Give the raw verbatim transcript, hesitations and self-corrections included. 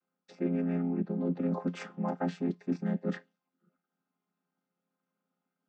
Ажлын үед өнөөдрийн хүч, маргааш итгэл найдвар.